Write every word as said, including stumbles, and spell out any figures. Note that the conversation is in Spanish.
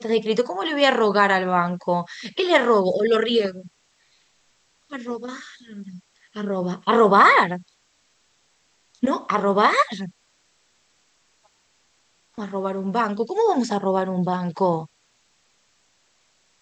de crédito, ¿cómo le voy a rogar al banco? ¿Qué le robo o lo riego? A robar, a robar, a robar, ¿no? A robar, a robar un banco. ¿Cómo vamos a robar un banco?